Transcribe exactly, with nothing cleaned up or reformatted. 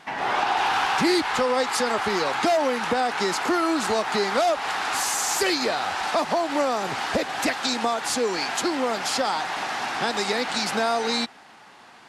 Deep to right center field. Going back is Cruz, looking up. See ya! A home run. Hideki Matsui. Two-run shot. And the Yankees now lead.